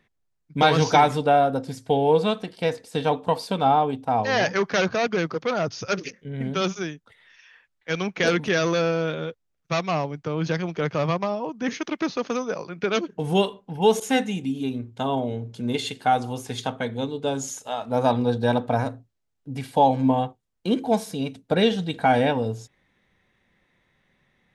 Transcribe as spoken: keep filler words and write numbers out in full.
Então, Mas no assim, caso da, da tua esposa, tem que quer que seja algo profissional e tal, é, né? eu quero que ela ganhe o campeonato, sabe? Então, Uhum. assim, eu não quero que ela vá mal. Então, já que eu não quero que ela vá mal, deixa outra pessoa fazer o dela, entendeu? Vo- Você diria, então, que neste caso você está pegando das, ah, das alunas dela para, de forma inconsciente, prejudicar elas?